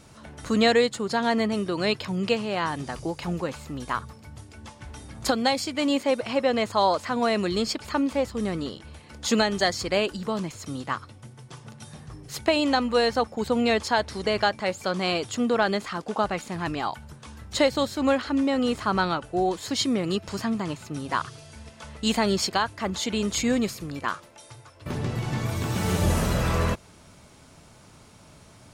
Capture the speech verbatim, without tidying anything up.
분열을 조장하는 행동을 경계해야 한다고 경고했습니다. 전날 시드니 해변에서 상어에 물린 십삼 세 소년이 중환자실에 입원했습니다. 스페인 남부에서 고속열차 두 대가 탈선해 충돌하는 사고가 발생하며 최소 이십일 명이 사망하고 수십 명이 부상당했습니다. 이상 이 시각 간추린 주요 뉴스입니다.